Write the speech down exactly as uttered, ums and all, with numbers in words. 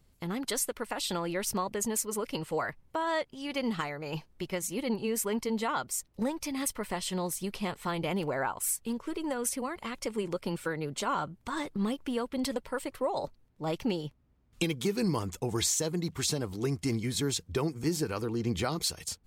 And I'm just the professional your small business was looking for. But you didn't hire me because you didn't use LinkedIn Jobs. LinkedIn has professionals you can't find anywhere else, including those who aren't actively looking for a new job, but might be open to the perfect role, like me. In a given month, over seventy percent of LinkedIn users don't visit other leading job sites.